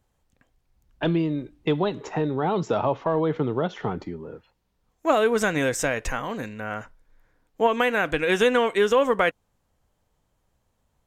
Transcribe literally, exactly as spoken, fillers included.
I mean, it went ten rounds, though. How far away from the restaurant do you live? Well, it was on the other side of town, and, uh... Well, it might not have been. It was, in, it was over by...